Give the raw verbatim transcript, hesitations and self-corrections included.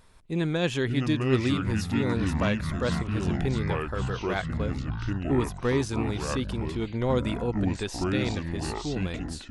In a measure, he did relieve his feelings by expressing his opinion of Herbert Ratcliffe, who was brazenly seeking to ignore the open disdain of his schoolmates.